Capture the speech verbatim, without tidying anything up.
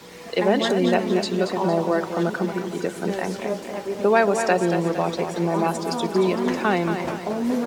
eventually led me to look at my work from a completely different angle. Though I was studying robotics in my master's degree at the time,